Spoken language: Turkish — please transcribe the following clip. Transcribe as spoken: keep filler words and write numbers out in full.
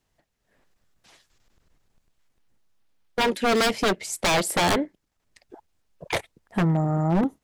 Ctrl F yap istersen. Tamam.